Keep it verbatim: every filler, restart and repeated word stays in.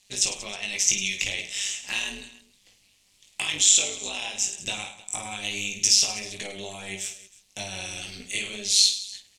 Let's talk about N X T U K. And I'm so glad that I decided to go live. Um, it was